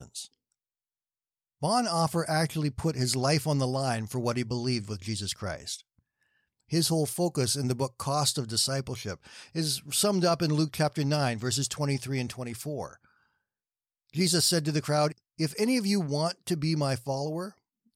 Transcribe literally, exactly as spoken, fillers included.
Bonhoeffer actually put his life on the line for what he believed with Jesus Christ. His whole focus in the book Cost of Discipleship is summed up in Luke chapter nine, verses twenty-three and twenty-four. Jesus said to the crowd, "If any of you want to be my follower,